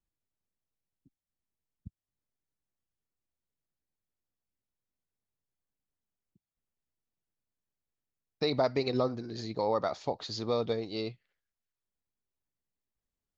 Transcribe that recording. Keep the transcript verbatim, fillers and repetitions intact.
Thing about being in London is you got to worry about foxes as well, don't you?